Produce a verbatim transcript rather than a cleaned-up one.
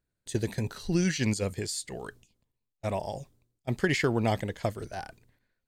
to the conclusions of his story at all. I'm pretty sure we're not going to cover that.